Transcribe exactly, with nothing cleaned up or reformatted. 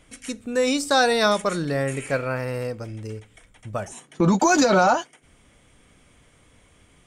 कितने ही सारे यहाँ पर लैंड कर रहे हैं बंदे, बट रुको जरा